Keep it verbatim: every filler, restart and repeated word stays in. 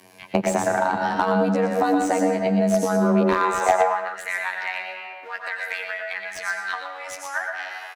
et cetera. Um, we did a fun segment in this one where we asked everyone that was there that day what their favorite M S yarn colorways were.